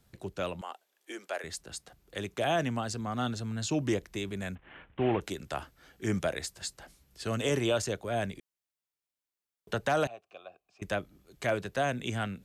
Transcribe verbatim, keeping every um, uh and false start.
vaikutelma ympäristöstä. Eli äänimaisema on aina semmoinen subjektiivinen tulkinta ympäristöstä. Se on eri asia kuin ääni. Mutta tällä hetkellä sitä käytetään ihan